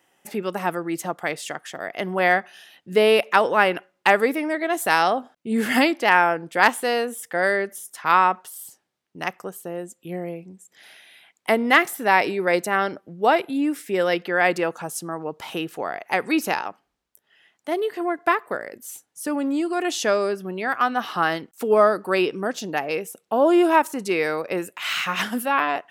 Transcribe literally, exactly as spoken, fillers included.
people to have a retail price structure and where they outline everything they're going to sell. You write down dresses, skirts, tops, necklaces, earrings. And next to that, you write down what you feel like your ideal customer will pay for it at retail. Then you can work backwards. So when you go to shows, when you're on the hunt for great merchandise, all you have to do is have that